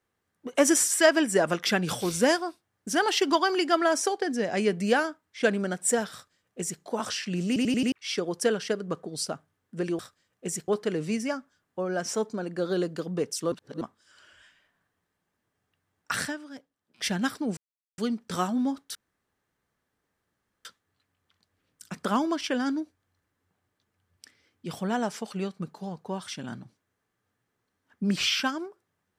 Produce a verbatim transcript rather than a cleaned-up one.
איזה סבל זה, אבל כשאני חוזר, זה מה שגורם לי גם לעשות את זה, הידיעה שאני מנצח איזה כוח שלילי שרוצה לשבת בקורסה, ולראות איזה קורא טלוויזיה, או לעשות מה לגרה לגרבץ, לא יודעת מה. החבר'ה, כשאנחנו עוברים טראומות, הטראומה שלנו יכולה להפוך להיות מקור הכוח שלנו. משם